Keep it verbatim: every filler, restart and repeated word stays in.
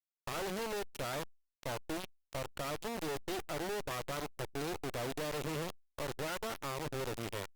हाल ही में चाय, कॉफी और काजू जैसी अन्य बादाम फसलें उगाई जा रही हैं और ज्यादा आम हो रही है।